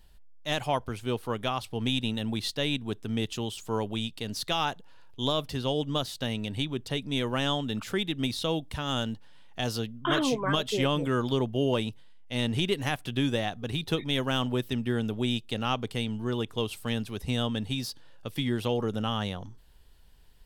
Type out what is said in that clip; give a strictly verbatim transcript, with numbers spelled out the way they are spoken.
at Harpersville for a gospel meeting, and we stayed with the Mitchells for a week, and Scott loved his old Mustang, and he would take me around and treated me so kind as a much oh, much goodness. younger little boy, and he didn't have to do that, but he took me around with him during the week, and I became really close friends with him, and he's a few years older than I am.